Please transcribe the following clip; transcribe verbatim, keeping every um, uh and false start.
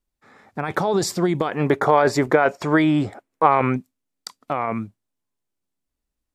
And I call this three button because you've got three um, um,